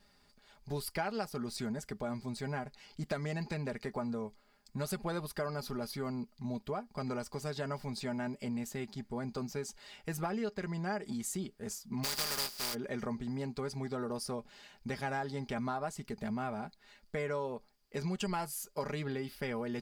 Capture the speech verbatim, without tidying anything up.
buscar las soluciones que puedan funcionar y también entender que cuando no se puede buscar una solución mutua, cuando las cosas ya no funcionan en ese equipo, entonces es válido terminar. Y sí, es muy doloroso el, el rompimiento, es muy doloroso dejar a alguien que amabas y que te amaba, pero es mucho más horrible y feo el